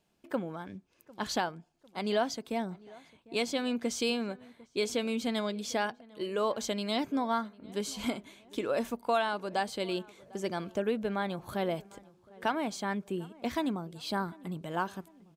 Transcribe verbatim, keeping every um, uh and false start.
כמובן. עכשיו, אני לא אשקר. יש ימים קשים, יש ימים שאני מרגישה לא, שאני נראית נורא, וכאילו איפה כל העבודה שלי, וזה גם תלוי במה אני אוכלת. כמה ישנתי, איך אני מרגישה, אני בלחץ.